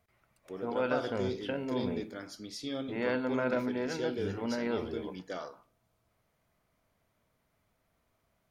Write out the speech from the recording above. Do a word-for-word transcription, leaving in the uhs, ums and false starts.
Por otra parte, el tren de transmisión incorpora un diferencial de desplazamiento limitado.